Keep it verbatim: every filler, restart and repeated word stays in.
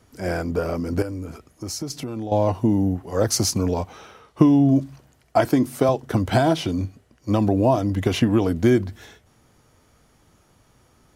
And um, and then the, the sister-in-law who, or ex-sister-in-law, who I think felt compassion, number one, because she really did